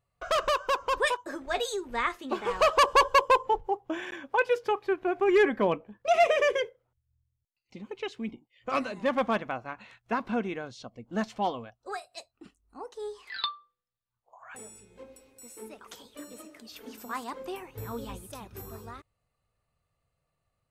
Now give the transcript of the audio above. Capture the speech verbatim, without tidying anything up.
What? What are you laughing about? I just talked to the purple unicorn. Did I just win it? Oh, never mind about that. That pony knows something. Let's follow it. Wait, uh, okay. All right. The sixth. Okay, is it, should we fly up there? Oh yeah, you can.